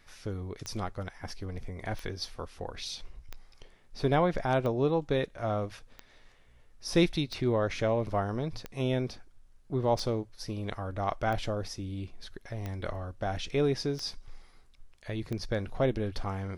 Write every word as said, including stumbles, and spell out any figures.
foo, it's not going to ask you anything. F is for force. So now we've added a little bit of safety to our shell environment, and we've also seen our .bashrc and our bash aliases. Uh, you can spend quite a bit of time